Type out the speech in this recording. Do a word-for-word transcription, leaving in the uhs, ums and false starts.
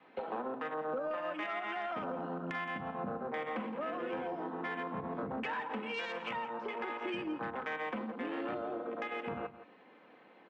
Oh, your love, oh yeah, got me in captivity.